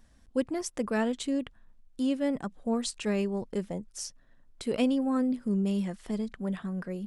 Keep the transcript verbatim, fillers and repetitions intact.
Witness the gratitude even a poor stray will evince to anyone who may have fed it when hungry.